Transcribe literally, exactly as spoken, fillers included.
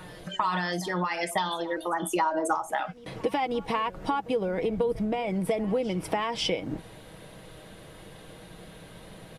Pradas, your Y S L, your Balenciagas also. The fanny pack popular in both men's and women's fashion.